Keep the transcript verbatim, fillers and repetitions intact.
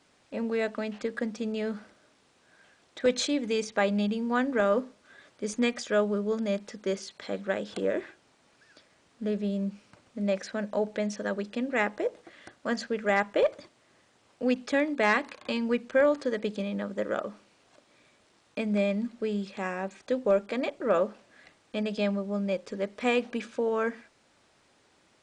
and we are going to continue to achieve this by knitting one row. This next row we will knit to this peg right here, leaving the next one open so that we can wrap it. Once we wrap it, we turn back and we purl to the beginning of the row, and then we have to work a knit row, and again we will knit to the peg before